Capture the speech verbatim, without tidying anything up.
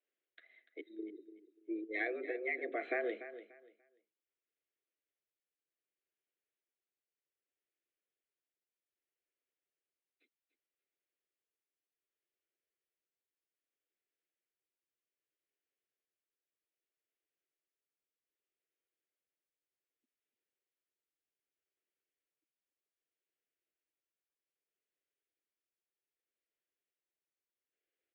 Y, y algo tenía que pasarle.